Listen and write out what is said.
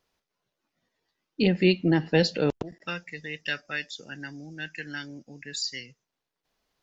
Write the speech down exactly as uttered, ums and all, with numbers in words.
Ihr Weg nach Westeuropa gerät dabei zu einer monatelangen Odyssee.